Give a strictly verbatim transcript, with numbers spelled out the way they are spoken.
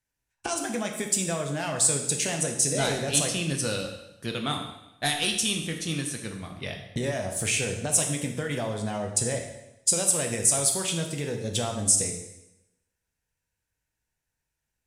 I was making like fifteen dollars an hour. So to translate today, nah, that's eighteen like... eighteen is a good amount. At eighteen, fifteen is a good amount, yeah. Yeah, for sure. That's like making thirty dollars an hour today. So that's what I did. So I was fortunate enough to get a, a job in state.